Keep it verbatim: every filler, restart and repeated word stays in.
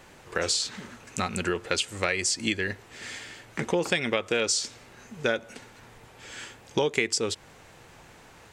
press, not in the drill press vise either. The cool thing about this, that locates those